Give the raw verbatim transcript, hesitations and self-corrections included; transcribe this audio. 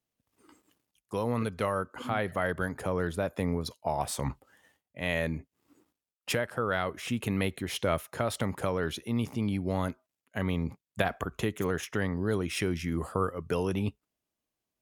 glow in the dark, high vibrant colors. That thing was awesome. And check her out. She can make your stuff, custom colors, anything you want. I mean, that particular string really shows you her ability.